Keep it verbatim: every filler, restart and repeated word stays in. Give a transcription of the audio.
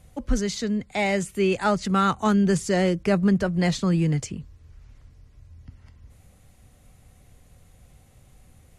position as the Al-Jamaah on this uh, government of national unity?